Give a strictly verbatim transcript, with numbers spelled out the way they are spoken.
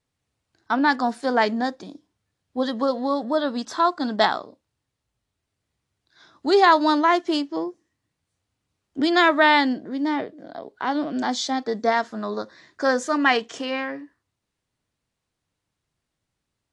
I'm not going to feel like nothing. What, what, what, what are we talking about? We have one life, people. We not riding, we not, I don't, I'm not trying to die for no love. Because somebody care.